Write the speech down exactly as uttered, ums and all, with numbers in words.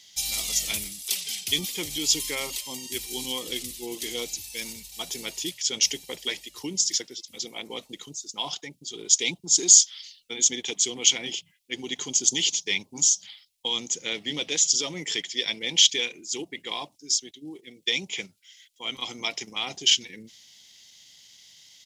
Ja, aus einem Interview sogar von dir, Bruno, irgendwo gehört, wenn Mathematik so ein Stück weit vielleicht die Kunst, ich sage das jetzt mal so in meinen Worten, die Kunst des Nachdenkens oder des Denkens ist, dann ist Meditation wahrscheinlich irgendwo die Kunst des Nichtdenkens. Und äh, wie man das zusammenkriegt, wie ein Mensch, der so begabt ist wie du im Denken, vor allem auch im Mathematischen, im